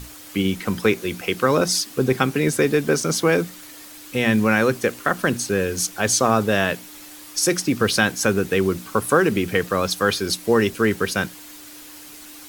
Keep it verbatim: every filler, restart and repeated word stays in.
be completely paperless with the companies they did business with. And when I looked at preferences, I saw that sixty percent said that they would prefer to be paperless versus forty-three percent